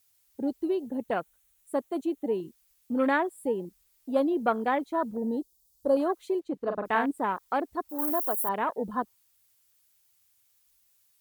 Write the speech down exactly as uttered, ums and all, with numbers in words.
ऋत्विक घटक, सत्यजित रे, मृणाल सेन यांनी बंगालच्या भूमीत प्रयोगशील चित्रपटांचा अर्थपूर्ण पसारा उभा